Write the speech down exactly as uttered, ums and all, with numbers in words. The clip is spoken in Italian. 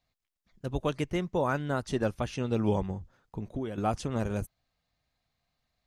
Dopo qualche tempo Anna cede al fascino dell'uomo, con cui allaccia una relazione.